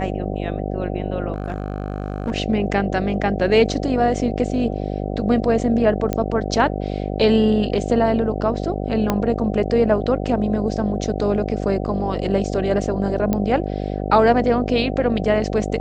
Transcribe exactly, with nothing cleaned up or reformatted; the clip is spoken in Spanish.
Ay, Dios mío, me estoy volviendo loca. Uy, me encanta, me encanta. De hecho, te iba a decir que si tú me puedes enviar, porfa, por chat, el, este la del Holocausto, el nombre completo y el autor, que a mí me gusta mucho todo lo que fue como la historia de la Segunda Guerra Mundial. Ahora me tengo que ir, pero ya después te